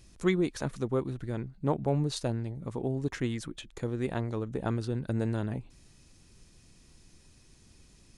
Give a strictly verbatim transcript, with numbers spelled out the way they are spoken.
Three weeks after the work was begun, not one was standing of all the trees which had covered the angle of the Amazon and the Nanay.